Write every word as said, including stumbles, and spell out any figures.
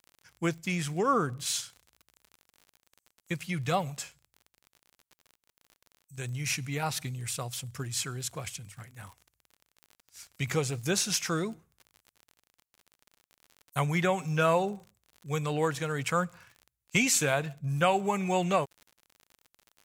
with these words. If you don't, then you should be asking yourself some pretty serious questions right now. Because if this is true, and we don't know when the Lord's going to return, he said, no one will know.